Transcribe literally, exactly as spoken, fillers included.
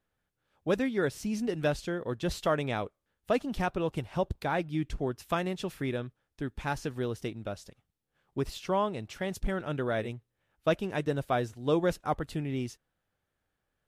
Whether you're a seasoned investor or just starting out, Viking Capital can help guide you towards financial freedom through passive real estate investing. With strong and transparent underwriting, Viking identifies low-risk opportunities